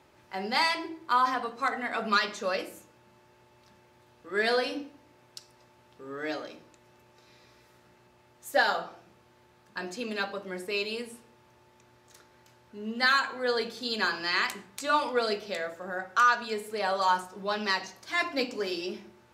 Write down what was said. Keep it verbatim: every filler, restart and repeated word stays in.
And then I'll have a partner of my choice. Really? Really? So, I'm teaming up with Mercedes. Not really keen on that. Don't really care for her. Obviously, I lost one match technically